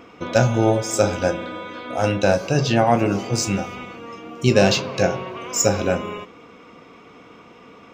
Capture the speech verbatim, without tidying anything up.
تهو سهلا وأنت تجعل الحزن إذا شئت سهلا.